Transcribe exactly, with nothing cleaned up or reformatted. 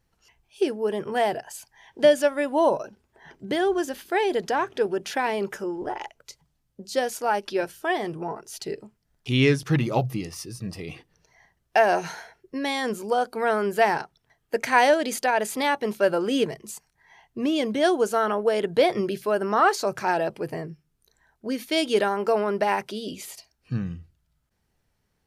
He wouldn't let us. There's a reward. Bill was afraid a doctor would try and collect, just like your friend wants to. He is pretty obvious, isn't he? Ugh, man's luck runs out. The coyote started snapping for the leavings. Me and Bill was on our way to Benton before the marshal caught up with him. We figured on going back east. Hmm.